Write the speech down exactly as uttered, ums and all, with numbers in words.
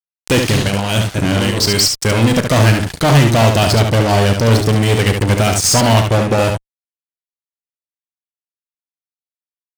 tekijäpelaajat. Eli siis siellä on niitä kahden, kahden kaltaisia pelaajia, toiset on niitäkin, kun vetää samaa komboa